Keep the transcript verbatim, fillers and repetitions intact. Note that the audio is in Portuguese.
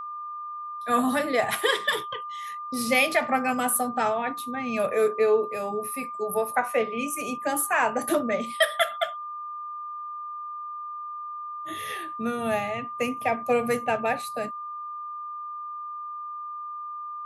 Olha, gente, a programação tá ótima, hein? Eu, eu, eu, eu fico, vou ficar feliz e cansada também. Não é? Tem que aproveitar bastante.